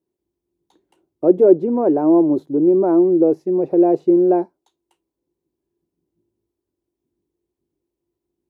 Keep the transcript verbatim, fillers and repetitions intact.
ọjọ́ Jímọ̀ làwọn mùsùlùmí máa ń lọ sí mọ́ṣáláṣí ńlá